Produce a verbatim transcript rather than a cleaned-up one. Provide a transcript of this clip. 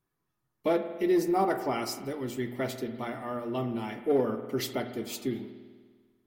But it is not a class that was requested by our alumni or prospective student.